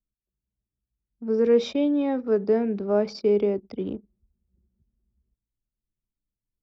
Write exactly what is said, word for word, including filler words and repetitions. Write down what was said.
возвращение в эдем два серия три